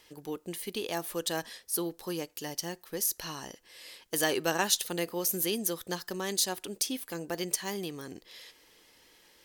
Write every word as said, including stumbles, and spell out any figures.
geboten für die Erfurter, so Projektleiter Chris Pahl. Er sei überrascht von der großen Sehnsucht nach Gemeinschaft und Tiefgang bei den Teilnehmern.